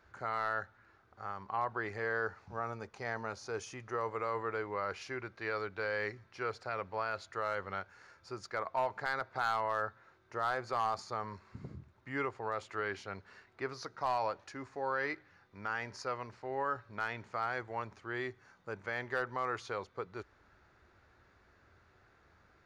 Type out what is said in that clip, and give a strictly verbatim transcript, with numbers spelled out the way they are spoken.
car. Um, Aubrey Hare running the camera says she drove it over to uh, shoot it the other day. Just had a blast driving it. So it's got all kind of power, drives awesome, beautiful restoration. Give us a call at two four eight, nine seven four, nine five one three. Let Vanguard Motor Sales put this